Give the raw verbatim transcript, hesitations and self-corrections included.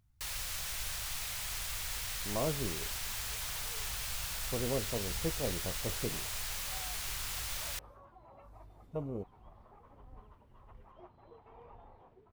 マジそれマジ多分世界にたった一人。多分